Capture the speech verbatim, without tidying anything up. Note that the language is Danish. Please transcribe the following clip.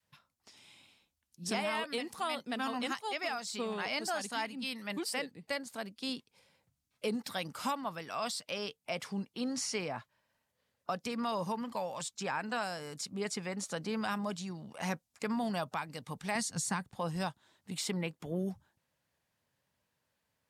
Så ja, man har jo ændret, men, men, man har ændret har, det vil jeg også sige, på, man har ændret strategien, men den, den strategiændring kommer vel også af, at hun indser, og det må Hummelgaard og de andre mere til venstre, det må de jo have, dem må hun have banket på plads og sagt, prøv at høre, vi kan simpelthen ikke bruge